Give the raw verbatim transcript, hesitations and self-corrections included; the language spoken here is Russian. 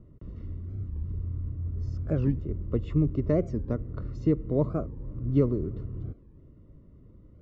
Скажите, почему китайцы так все плохо делают?